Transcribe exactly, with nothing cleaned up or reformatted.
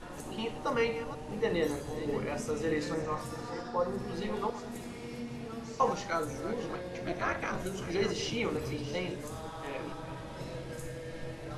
Que também entender, né, como essas eleições nossas podem, inclusive, não só nos casos de uso, mas pegar casos que já existiam, né, que a gente tem